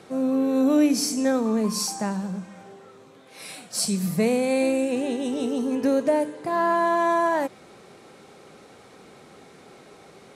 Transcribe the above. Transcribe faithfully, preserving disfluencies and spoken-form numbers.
não está te vendo da tarde.